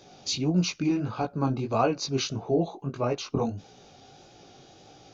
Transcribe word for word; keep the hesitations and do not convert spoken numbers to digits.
Als Jugendspielen hat man die Wahl zwischen Hoch- und Weitsprung.